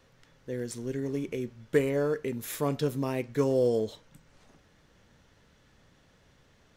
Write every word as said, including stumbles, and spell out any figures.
There is literally a bear in front of my goal.